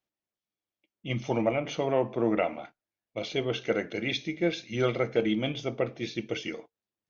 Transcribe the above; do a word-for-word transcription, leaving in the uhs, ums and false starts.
Informaran sobre el programa, les seves característiques i els requeriments de participació.